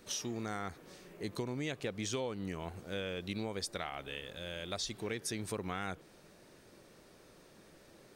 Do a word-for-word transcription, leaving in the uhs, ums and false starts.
su una economia che ha bisogno eh, di nuove strade, eh, la sicurezza informatica.